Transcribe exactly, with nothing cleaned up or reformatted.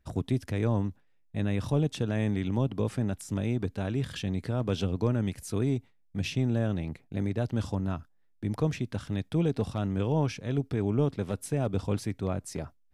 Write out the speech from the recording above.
איכותית כיום, הן היכולת שלהן ללמוד באופן עצמאי בתהליך שנקרא בז'רגון המקצועי Machine Learning, למידת מכונה, במקום שיתכנתו לתוכן מראש אילו פעולות לבצע בכל סיטואציה.